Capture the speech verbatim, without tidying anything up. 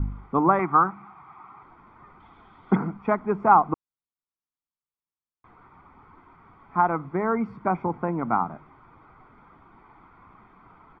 the laver. Check this out. The had a very special thing about it.